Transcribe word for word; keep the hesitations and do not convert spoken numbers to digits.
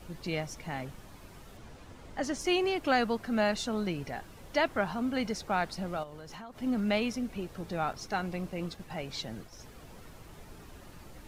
with G S K. As a senior global commercial leader, Deborah humbly describes her role as helping amazing people do outstanding things for patients.